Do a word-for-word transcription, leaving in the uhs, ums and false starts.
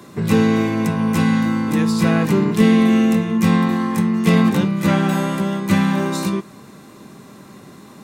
Yes, I believe.